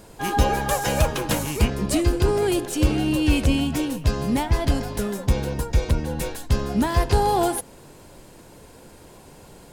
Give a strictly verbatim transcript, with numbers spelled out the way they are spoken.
じゅういちじになると窓を